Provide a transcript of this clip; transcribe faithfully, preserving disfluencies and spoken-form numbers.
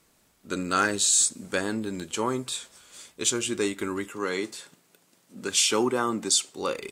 the nice bend in the joint, it shows you that you can recreate the showdown display.